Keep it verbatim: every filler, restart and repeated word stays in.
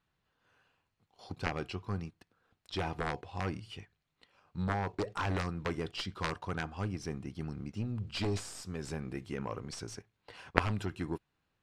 خوب توجه کنید، جوابهایی که ما به الان باید چی کار کنم های زندگیمون میدیم جسم زندگی ما رو میسازه. و همونطور که گفت